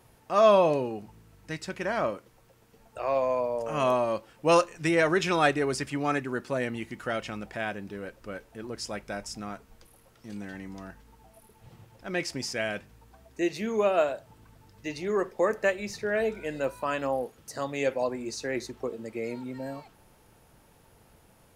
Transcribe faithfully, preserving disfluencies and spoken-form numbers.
Oh, they took it out. Oh. Oh. Well, the original idea was if you wanted to replay him, you could crouch on the pad and do it, but it looks like that's not in there anymore. That makes me sad. Did you uh, did you report that Easter egg in the final tell me of all the Easter eggs you put in the game email?